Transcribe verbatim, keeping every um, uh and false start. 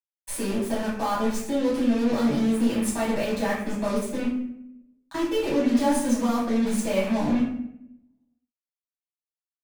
Seems that her father's still looking a little uneasy in spite of Ajax's boasting. I think it would be just as well for you to stay at home.